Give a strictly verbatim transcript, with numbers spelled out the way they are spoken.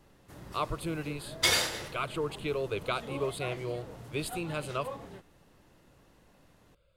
opportunities. They've got George Kittle. They've got Deebo Samuel. This team has enough